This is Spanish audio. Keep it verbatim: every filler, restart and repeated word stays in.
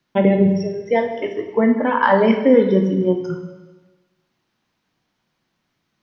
área residencial que se encuentra al este del yacimiento.